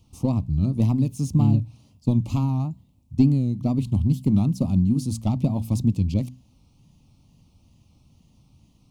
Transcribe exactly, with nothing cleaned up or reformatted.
vorhatten. Ne? Wir haben letztes Mal mhm. so ein paar Dinge, glaube ich, noch nicht genannt, so an News. Es gab ja auch was mit den Jack.